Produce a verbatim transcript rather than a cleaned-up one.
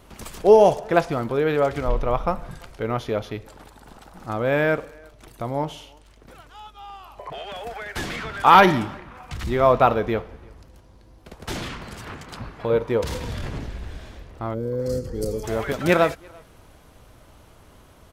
¡Oh! ¡Qué lástima! Me podría llevar aquí una otra baja, pero no ha sido así. A ver... Estamos... ¡Ay! He llegado tarde, tío. Joder, tío. A ver... Cuidado, cuidado, cuidado. ¡Mierda!